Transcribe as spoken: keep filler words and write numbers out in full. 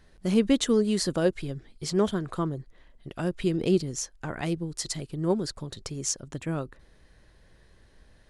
The habitual use of opium is not uncommon, and opium eaters are able to take enormous quantities of the drug.